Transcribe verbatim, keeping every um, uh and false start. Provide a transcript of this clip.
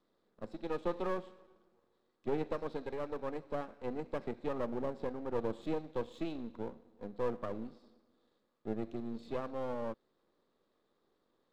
Así que nosotros, que hoy estamos entregando con esta, en esta gestión la ambulancia número doscientos cinco en todo el país, desde que iniciamos